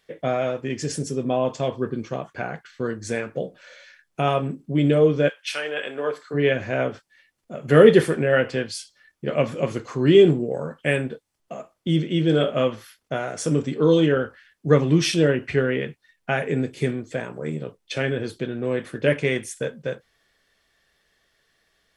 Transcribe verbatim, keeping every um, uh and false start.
uh, the existence of the Molotov-Ribbentrop Pact, for example. Um, we know that China and North Korea have uh, very different narratives, you know, of, of the Korean War, and uh, even, even of uh, some of the earlier revolutionary period uh, in the Kim family. You know, China has been annoyed for decades that that